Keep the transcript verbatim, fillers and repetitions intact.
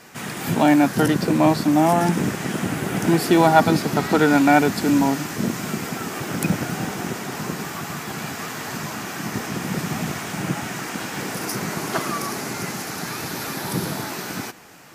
Flying at thirty-two miles an hour. Let me see what happens if I put it in attitude mode.